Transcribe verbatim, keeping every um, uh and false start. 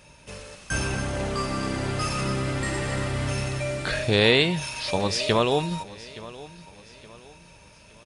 Okay, schauen wir uns hier mal um.